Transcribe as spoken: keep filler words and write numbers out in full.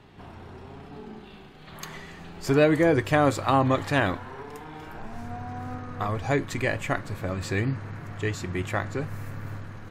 So there we go, the cows are mucked out. I would hope to get a tractor fairly soon, J C B tractor.